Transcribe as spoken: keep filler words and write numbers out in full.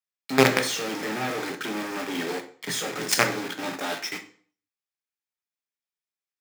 Io adesso ho il denaro che prima non avevo, che so apprezzare con i tuoi vantaggi.